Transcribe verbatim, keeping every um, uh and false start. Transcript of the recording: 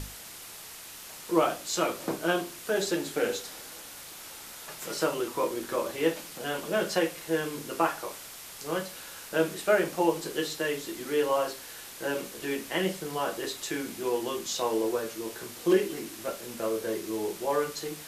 Right, so um, first things first, let's have a look what we've got here. Um, I'm going to take um, the back off, right? Um, it's very important at this stage that you realise um, doing anything like this to your lunch sole or wedge will completely invalidate your warranty